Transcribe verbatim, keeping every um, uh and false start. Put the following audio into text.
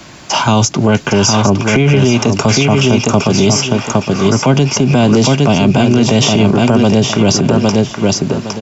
Housed workers from tree-related construction companies reportedly banished by a Bangladeshi permanent resident.